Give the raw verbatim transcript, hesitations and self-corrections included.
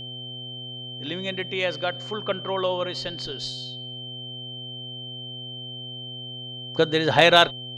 The living entity has got full control over his senses. Because there is hierarchy.